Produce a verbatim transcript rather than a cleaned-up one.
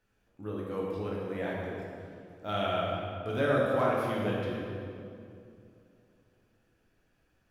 really go politically active. Uh, but there are quite a few that do.